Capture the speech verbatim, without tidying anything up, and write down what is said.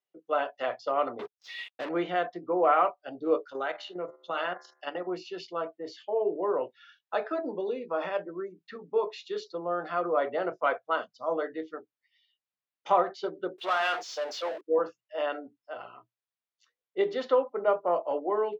plant taxonomy. And we had to go out and do a collection of plants, and it was just like this whole world. I couldn't believe I had to read two books just to learn how to identify plants, all their different parts of the plants and so forth. And uh, it just opened up a, a world